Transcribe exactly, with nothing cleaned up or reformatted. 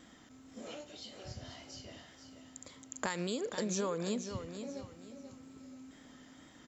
камин jony